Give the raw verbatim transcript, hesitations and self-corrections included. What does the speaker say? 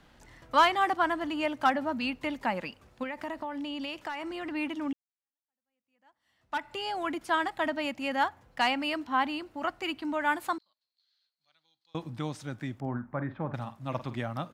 വയനാട് പനവല്ലിയിൽ കടുവ വീട്ടിൽ കയറി. പുഴക്കര കോളനിയിലെ കയമയുടെ വീടിനുള്ളിൽ പട്ടിയെ ഓടിച്ചാണ് കടുവ എത്തിയത്. കയമയും ഭാര്യയും പുറത്തിരിക്കുമ്പോഴാണ് സംഭവം. വനംവകുപ്പ് ഉദ്യോഗസ്ഥരെത്തി ഇപ്പോൾ പരിശോധന നടത്തുകയാണ്.